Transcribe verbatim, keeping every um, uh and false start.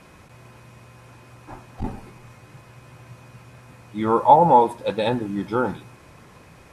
You're almost at the end of your journey.